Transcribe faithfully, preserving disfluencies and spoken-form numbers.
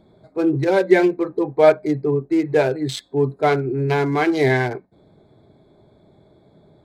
Penjahat yang bertobat itu tidak disebutkan namanya.